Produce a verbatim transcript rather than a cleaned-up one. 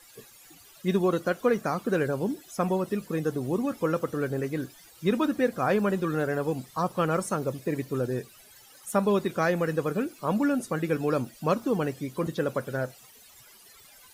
இது ஒரு தற்கொலை தாக்குதல் எனவும் சம்பவத்தில் குறைந்தது ஒருவர் கொல்லப்பட்டுள்ள நிலையில் இருபது பேர் காயமடைந்துள்ளனர் எனவும் ஆப்கான் அரசாங்கம் தெரிவித்துள்ளது. சம்பவத்தில் காயமடைந்தவர்கள் ஆம்புலன்ஸ் வண்டிகள் மூலம் மருத்துவமனைக்கு கொண்டு செல்லப்பட்டனர்.